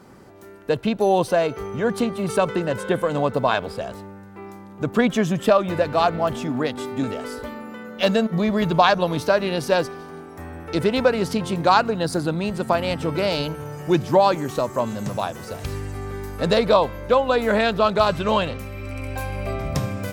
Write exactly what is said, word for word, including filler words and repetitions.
that people will say, you're teaching something that's different than what the Bible says. The preachers who tell you that God wants you rich do this. And then we read the Bible and we study and it says, if anybody is teaching godliness as a means of financial gain, withdraw yourself from them, the Bible says. And they go, don't lay your hands on God's anointed.